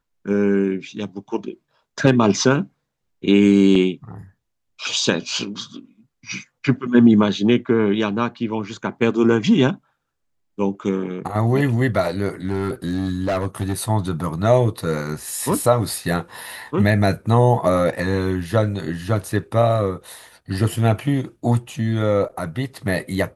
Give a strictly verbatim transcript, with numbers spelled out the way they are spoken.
Euh, il y a beaucoup de très malsains et ouais. c'est, c'est, tu peux même imaginer qu'il y en a qui vont jusqu'à perdre leur vie, hein. Donc, euh, Ah oui, oui, bah le, le, la recrudescence de burn-out, euh, c'est oui, ça aussi, hein. oui, Mais maintenant, euh, euh, je ne, je ne sais pas, euh, je ne me souviens plus où tu euh, habites, mais il y a